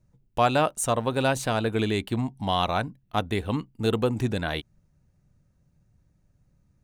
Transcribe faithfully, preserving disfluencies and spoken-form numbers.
പല സർവകലാശാലകളിലേക്കും മാറാൻ അദ്ദേഹം നിർബന്ധിതനായി.